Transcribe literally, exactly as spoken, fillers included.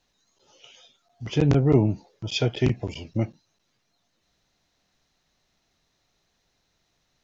But in the room the settee puzzled me.